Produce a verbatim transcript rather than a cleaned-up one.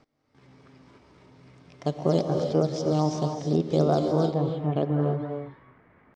Какой актер снялся в клипе «Лагода, родной»?